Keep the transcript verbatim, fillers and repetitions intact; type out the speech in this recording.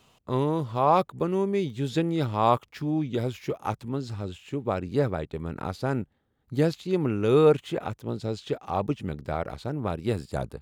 اۭں ہاکھ بَنو مےٚ یُس زَن یہِ ہاکھ چھُ یہِ حظ چھُ اَتھ منٛز حظ چھُ واریاہ ویٹَمن آسان یہِ حظ چھِ یِم لٲر چھِ اَتھ منٛز حظ چھِ آبٕچ مٮ۪قدار آسان واریاہ زیادٕ۔